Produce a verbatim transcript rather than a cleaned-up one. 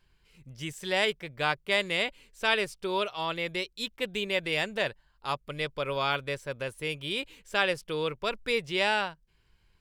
जिसलै इक गाह्कै ने साढ़े स्टोर औने दे इक दिनै दे अंदर अपने परोआर दे सदस्यें गी साढ़े स्टोर पर भेजेआ।